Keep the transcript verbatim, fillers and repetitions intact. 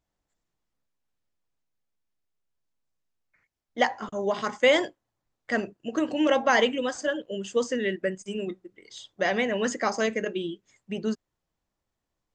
لا هو حرفيا كان ممكن يكون مربع رجله مثلا ومش واصل للبنزين والدبريش بامانه، وماسك عصايه كده بي... بيدوس.